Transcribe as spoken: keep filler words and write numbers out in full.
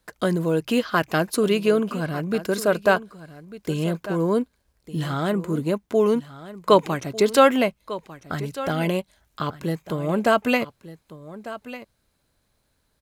अनवळखी हातांत सुरी घेवन घरांत भितर सरता तें पळोवन ल्हान भुरगें पळून कपाटाचेर चडलें आनी ताणें आपलें तोंड धांपलें.